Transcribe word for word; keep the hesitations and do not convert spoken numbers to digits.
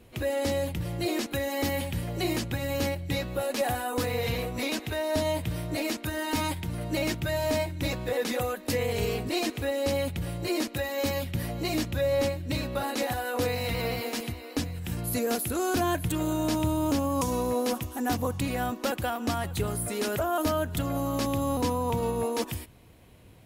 Nipe, nipe, nipe, nipagawe. Nipe, nipe, nipe, nipe vyote. Nipe, nipe, nipe, nipagawe. Sio sura tu anavutia mpaka macho, sio roho tu